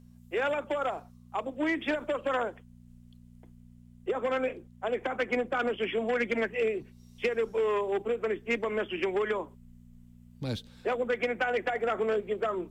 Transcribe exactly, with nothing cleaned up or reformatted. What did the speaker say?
Έλα τώρα, από πού ήξερε αυτός τώρα? Έχουν ανοιχτά τα κινητά μέσα στο Συμβούλιο και ξέρει ο πρίτανης τι είπαμε μέσα στο Συμβούλιο. Μάλιστα. Έχουν τα κινητά ανοιχτά και τα έχουν κινητά.